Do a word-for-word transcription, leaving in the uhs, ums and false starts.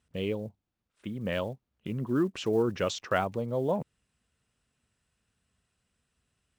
male, female, in groups, or just traveling alone.